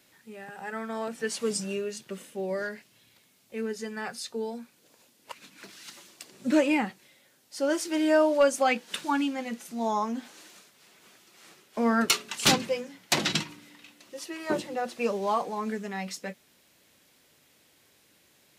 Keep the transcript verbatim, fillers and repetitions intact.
Yeah, I don't know if this was used before it was in that school. But yeah, so this video was like twenty minutes long. Or something. This video turned out to be a lot longer than I expected.